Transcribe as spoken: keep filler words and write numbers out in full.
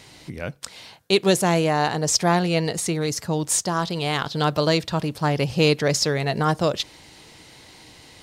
Here you go. It was a uh, an Australian series called Starting Out, and I believe Totty played a hairdresser in it, and I thought